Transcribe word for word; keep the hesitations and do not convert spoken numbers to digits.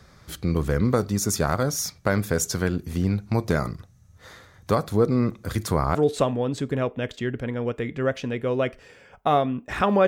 fünften November dieses Jahres beim Festival Wien Modern. Dort wurden Rituale. Some ones who can help next year, depending on what they, direction they go. Like, um, how much